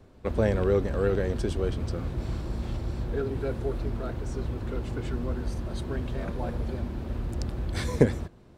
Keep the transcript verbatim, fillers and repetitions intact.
Playing a real game, a real game situation. So. You've had fourteen practices with Coach Fisher. What is a spring camp like with him?